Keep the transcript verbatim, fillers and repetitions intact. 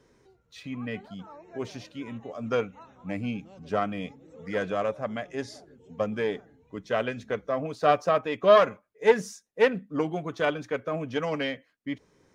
छीनने की कोशिश की, इनको अंदर नहीं जाने दिया जा रहा था। मैं इस बंदे को चैलेंज करता हूं, साथ साथ एक और इस इन लोगों को चैलेंज करता हूं जिन्होंने